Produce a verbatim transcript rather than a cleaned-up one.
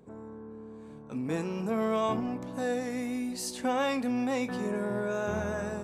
I'm in the wrong place, trying to make it right.